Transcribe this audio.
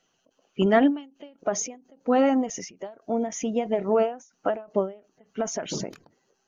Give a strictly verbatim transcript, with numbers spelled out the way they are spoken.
Finalmente, el paciente puede necesitar una silla de ruedas para poder desplazarse.